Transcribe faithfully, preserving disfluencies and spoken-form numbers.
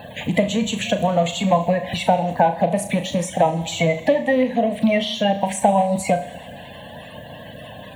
i te dzieci w szczególności mogły w warunkach bezpiecznie schronić się. Wtedy również powstała inicjatywa